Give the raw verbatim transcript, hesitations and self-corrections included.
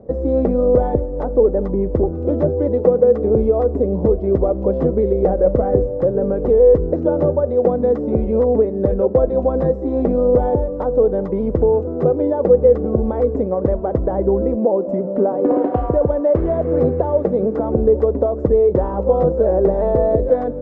See you right, I told them before. You just really gotta do your thing, hold you up, cause you really had a price. Tell them again, it's like nobody wanna see you win, and nobody wanna see you right. I told them before, but me I go they do my thing, I'll never die, only multiply. So when they hear three thousand come, they go talk, say I was a legend.